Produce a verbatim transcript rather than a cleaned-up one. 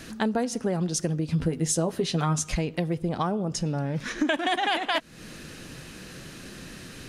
And basically, I'm just going to be completely selfish and ask Kate everything I want to know.